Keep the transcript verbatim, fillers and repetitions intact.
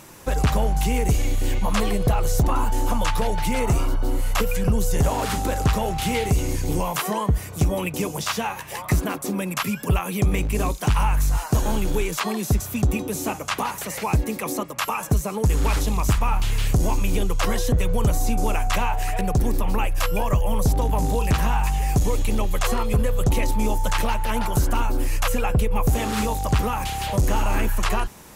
Better go get it. My million dollar spot, I'ma go get it. If you lose it all, you better go get it. Where I'm from, you only get one shot, cause not too many people out here make it out the ox. The only way is when you're six feet deep inside the box. That's why I think outside the box, cause I know they watching my spot. Want me under pressure, they wanna see what I got. In the booth, I'm like water on a stove, I'm boiling hot. Working overtime, you'll never catch me off the clock. I ain't gon' stop till I get my family off the block. Oh God, I ain't forgot.